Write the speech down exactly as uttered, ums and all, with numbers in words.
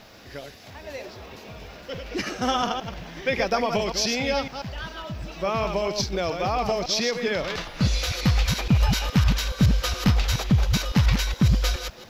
Vem cá, dá uma voltinha. Dá uma voltinha. Não, dá uma voltinha porque...